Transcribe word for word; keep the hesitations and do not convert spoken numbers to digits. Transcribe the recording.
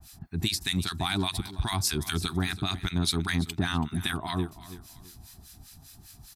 These things are biological processes. There's a ramp up and there's a ramp down. There are